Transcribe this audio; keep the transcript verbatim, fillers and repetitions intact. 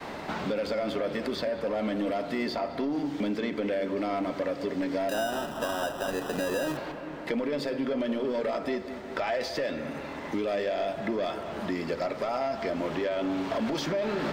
Berdasarkan surat itu saya telah menyurati satu Menteri Pendayagunaan Aparatur Negara, kemudian saya juga menyurati K S N wilayah dua di Jakarta, kemudian Ombudsman